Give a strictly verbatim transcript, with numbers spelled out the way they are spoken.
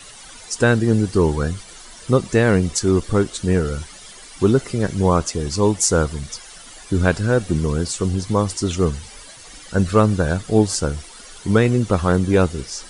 Standing in the doorway, not daring to approach nearer, were looking at Noirtier's old servant, who had heard the noise from his master's room, and Rambert also, remaining behind the others,